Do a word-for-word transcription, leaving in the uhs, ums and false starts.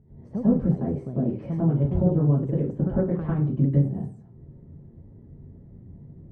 So precise, like someone had told her once that it was the perfect time to do business.